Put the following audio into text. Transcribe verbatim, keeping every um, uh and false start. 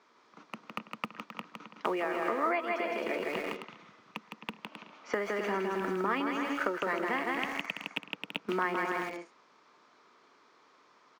We are ready to integrate. So this becomes minus cosine of x minus